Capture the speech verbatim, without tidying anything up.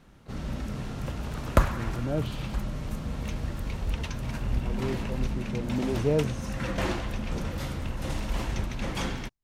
القماش من الازاز